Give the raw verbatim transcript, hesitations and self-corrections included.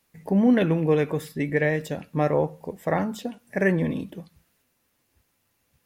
È comune lungo le coste di Grecia, Marocco, Francia e Regno Unito.